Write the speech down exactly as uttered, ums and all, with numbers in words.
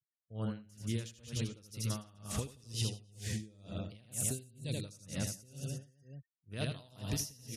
Und wir sprechen über das Thema Vollversicherung für Ärzte, niedergelassene Ärzte, werden auch ein bisschen